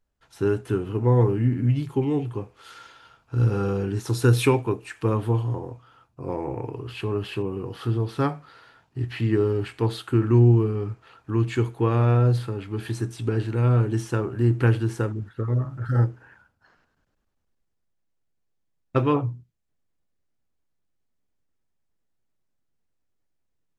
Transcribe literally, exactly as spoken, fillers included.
Ça doit être vraiment u- unique au monde, quoi. Euh, les sensations, quoi, que tu peux avoir en, en- sur le, sur, le- en faisant ça. Et puis, euh, je pense que l'eau euh, l'eau turquoise, enfin, je me fais cette image-là, les, sa- les plages de sable fin. Ah bon?